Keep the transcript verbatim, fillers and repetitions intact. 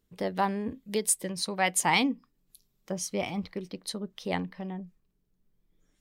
Wann wird es denn soweit sein, dass wir endgültig zurückkehren können?